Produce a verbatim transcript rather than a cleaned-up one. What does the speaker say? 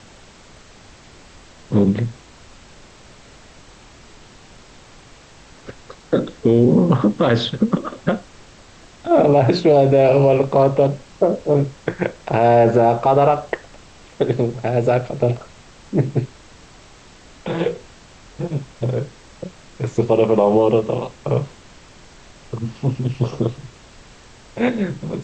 قول لي. أوه، عش الأشهداء والقتل. هذا قدرك. هذا قدرك. السفارة في العمارة طبعا.